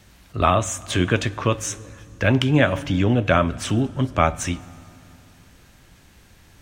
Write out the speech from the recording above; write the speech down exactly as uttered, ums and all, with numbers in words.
Lars zögerte kurz, dann ging er auf die junge Dame zu und bat sie.